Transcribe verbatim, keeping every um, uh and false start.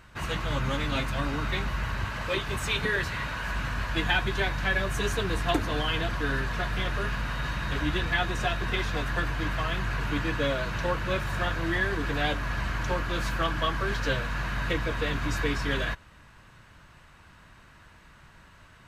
Signal and running lights aren't working. What you can see here is the Happy Jack tie-down system. This helps align up your truck camper. If you didn't have this application, that's perfectly fine. If we did the torque lift front and rear, we can add torque lifts front bumpers to take up the empty space here. That